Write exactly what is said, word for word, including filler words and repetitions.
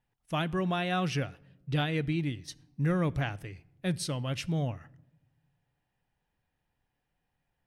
fibromyalgia, diabetes, neuropathy, and so much more.